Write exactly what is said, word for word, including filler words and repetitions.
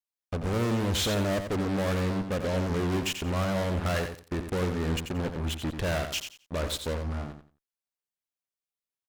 A balloon was sent up in the morning, but only reached a mile in height before the instrument was detached by slow mountain.